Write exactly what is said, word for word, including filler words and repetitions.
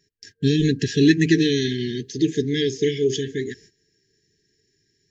لا، ما انت خلتني كده تدور في دماغي الصراحة ومش عارف اجي.